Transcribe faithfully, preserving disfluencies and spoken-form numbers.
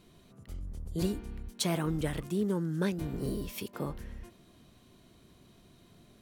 Lì c'era un giardino magnifico.